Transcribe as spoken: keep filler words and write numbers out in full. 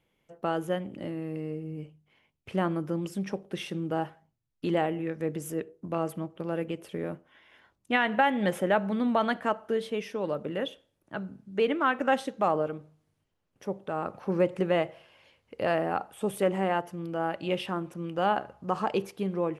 bazen eee, planladığımızın çok dışında ilerliyor ve bizi bazı noktalara getiriyor. Yani ben mesela bunun bana kattığı şey şu olabilir. Ya, benim arkadaşlık bağlarım çok daha kuvvetli ve e, sosyal hayatımda, yaşantımda daha etkin rol